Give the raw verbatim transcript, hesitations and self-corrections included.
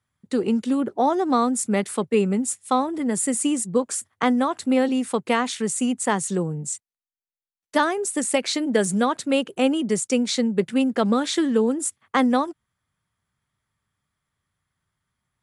to include all amounts met for payments found in assessee's books and not merely for cash receipts as loans. Times the section does not make any distinction between commercial loans and non